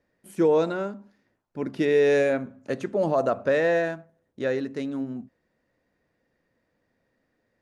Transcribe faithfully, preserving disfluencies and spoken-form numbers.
Funciona porque é tipo um rodapé, e aí ele tem um